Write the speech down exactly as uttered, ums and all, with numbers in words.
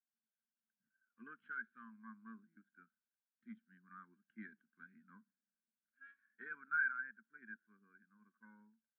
A little church song my mother used to teach me when I was a kid to play, you know. Every night I had to play this for her, you know, to call